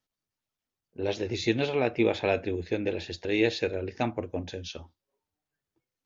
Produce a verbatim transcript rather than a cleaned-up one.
Las decisiones relativas a la atribución de las estrellas se realizan por consenso.